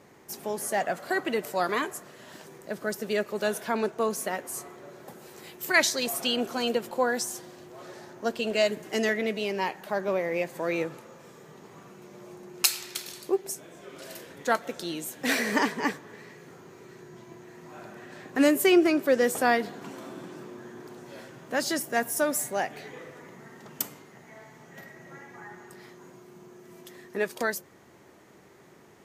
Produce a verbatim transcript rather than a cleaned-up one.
Full set of carpeted floor mats. Of course, the vehicle does come with both sets. Freshly steam cleaned, of course. Looking good, and they're going to be in that cargo area for you. Oops. Drop the keys. And then same thing for this side. That's just, that's so slick. And of course,